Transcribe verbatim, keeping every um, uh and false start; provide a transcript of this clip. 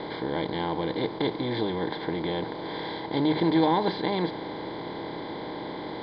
for right now, but it, it usually works pretty good. And you can do all the same